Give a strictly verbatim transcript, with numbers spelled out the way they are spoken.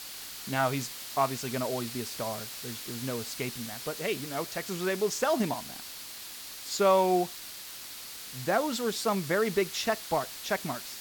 Now, he's obviously going to always be a star. There's, there's no escaping that. But, hey, you know, Texas was able to sell him on that. So, those were some very big check bar- check marks